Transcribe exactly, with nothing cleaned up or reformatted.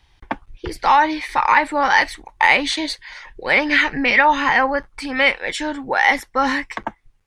He started five World X races, winning at Mid-Ohio with teammate Richard Westbrook.